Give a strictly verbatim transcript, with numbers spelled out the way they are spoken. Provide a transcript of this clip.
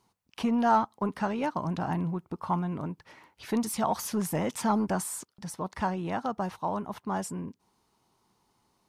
Kinder und Karriere unter einen Hut bekommen. Und ich finde es ja auch so seltsam, dass das Wort Karriere bei Frauen oftmals ein